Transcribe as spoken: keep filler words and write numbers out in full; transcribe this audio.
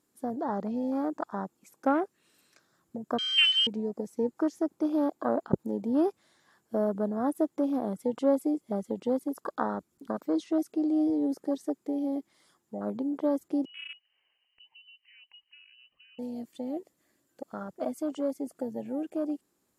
पसंद आ रहे हैं तो आप इसका मुकम्मल वीडियो को सेव कर सकते हैं और अपने लिए बनवा सकते हैं ऐसे ड्रेसेस। ऐसे ड्रेसेस को आप ऑफिस ड्रेस के लिए यूज़ कर सकते हैं, मॉडर्न ड्रेस के लिए फ्रेंड्स। तो आप ऐसे ड्रेसेस को ज़रूर कैरी